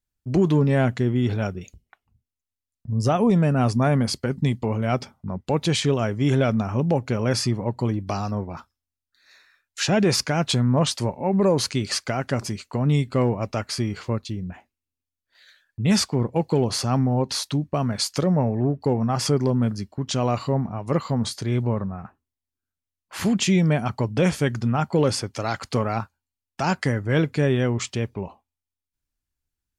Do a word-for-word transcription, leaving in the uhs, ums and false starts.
budú nejaké výhľady. Zaujme nás najmä spätný pohľad, no potešil aj výhľad na hlboké lesy v okolí Bánova. Všade skáče množstvo obrovských skákacích koníkov a tak si ich fotíme. Neskôr okolo samôt stúpame strmou lúkou na sedlo medzi Kučalachom a vrchom Strieborná. Fučíme ako defekt na kolese traktora, také veľké je už teplo.